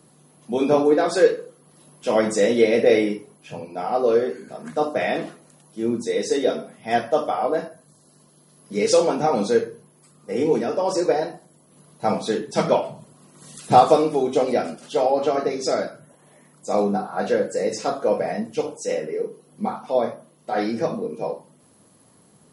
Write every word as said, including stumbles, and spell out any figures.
門徒回答說：在這野地，從哪裏能得餅，叫這些人吃得飽呢？耶穌問他們說：你們有多少餅？他們說：七個。他吩咐眾人坐在地上，就拿着這七個餅祝謝了，擘開，遞給門徒。